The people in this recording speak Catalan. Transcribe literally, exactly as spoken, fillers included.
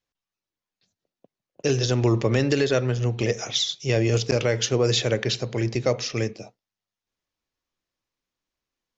El desenvolupament de les armes nuclears i avions de reacció va deixar aquesta política obsoleta.